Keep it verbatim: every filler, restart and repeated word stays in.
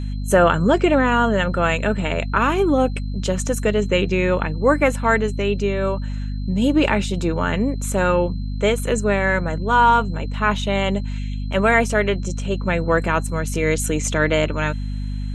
So I'm looking around and I'm going, okay, I look just as good as they do. I work as hard as they do. Maybe I should do one. So this is where my love, my passion, and where I started to take my workouts more seriously started when I